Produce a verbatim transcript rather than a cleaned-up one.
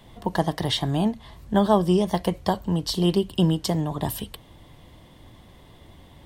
En època de creixement no gaudia d'aquest toc mig líric i mig etnogràfic.